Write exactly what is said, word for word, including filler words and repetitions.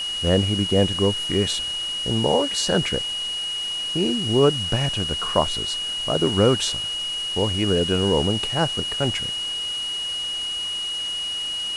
Then he began to grow fiercer and more eccentric. He would batter the crosses by the roadside, for he lived in a Roman Catholic country.